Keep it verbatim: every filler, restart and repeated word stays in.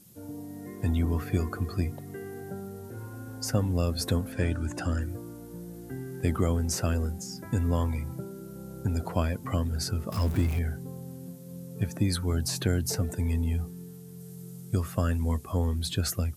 and you will feel complete. Some loves don't fade with time. They grow in silence, in longing, in the quiet promise of "I'll be here." If these words stirred something in you, you'll find more poems just like